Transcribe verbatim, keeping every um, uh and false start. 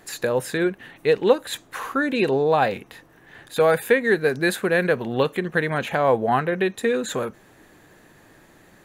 stealth suit, it looks pretty light. So I figured that this would end up looking pretty much how I wanted it to, so I